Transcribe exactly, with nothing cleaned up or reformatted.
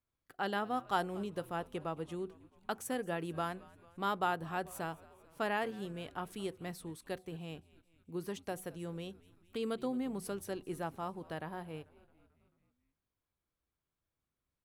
علاوہ قانونی دفعات کے باوجود اکثر گاڑی بان مابعد حادثہ فرار ہی میں عافیت محسوس کرتے ہیں گزشتہ صدیوں میں قیمتوں میں مسلسل اضافہ ہوتا رہا ہے۔